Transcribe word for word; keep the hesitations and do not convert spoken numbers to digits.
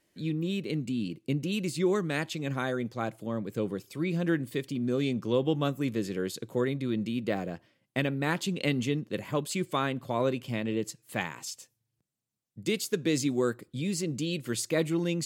You need Indeed. Indeed is your matching and hiring platform with over three hundred fifty million global monthly visitors, according to Indeed data, and a matching engine that helps you find quality candidates fast. Ditch the busy work. Use Indeed for scheduling,